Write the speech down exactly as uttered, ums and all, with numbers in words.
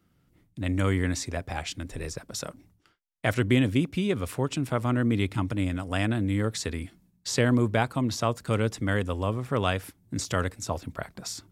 And I know you're going to see that passion in today's episode. After being a V P of a Fortune five hundred media company in Atlanta and New York City, Sarah moved back home to South Dakota to marry the love of her life and start a consulting practice.